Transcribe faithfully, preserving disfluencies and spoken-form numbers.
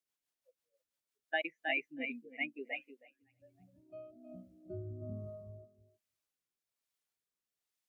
Nice, nice, nice. Thank you, thank you, thank you.